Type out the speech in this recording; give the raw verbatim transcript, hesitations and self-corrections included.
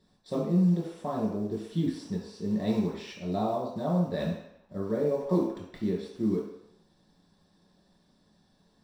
Some indefinable diffuseness in anguish allows now and then a ray of hope to pierce through it.